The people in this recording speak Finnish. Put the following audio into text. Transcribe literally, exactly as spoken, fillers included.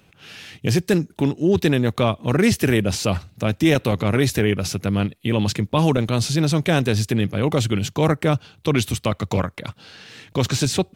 Ja sitten kun uutinen, joka on ristiriidassa, tai tieto, joka on ristiriidassa tämän Elon Muskin pahuuden kanssa, siinä se on käänteisesti niin päin. Julkaisukynnys korkea, todistustaakka korkea. Koska se